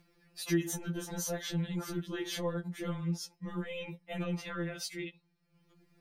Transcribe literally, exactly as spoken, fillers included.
Streets in the business section include Lakeshore, Jones, Marine, and Ontario Street.